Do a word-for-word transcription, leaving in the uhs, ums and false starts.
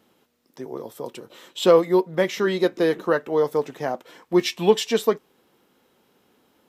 the oil filter. So you'll make sure you get the correct oil filter cap, which looks just like